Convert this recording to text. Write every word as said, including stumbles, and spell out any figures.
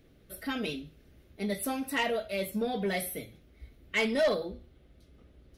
coming, and the song title is More Blessing. I know